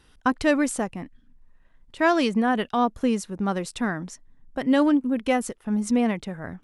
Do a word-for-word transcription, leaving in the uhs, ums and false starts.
October second. Charlie is not at all pleased with Mother's terms, but no one would guess it from his manner to her.